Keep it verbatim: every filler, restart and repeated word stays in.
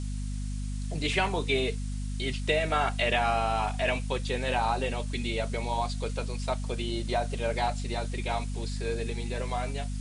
Diciamo che il tema era, era un po' generale, no? Quindi abbiamo ascoltato un sacco di, di altri ragazzi di altri campus dell'Emilia Romagna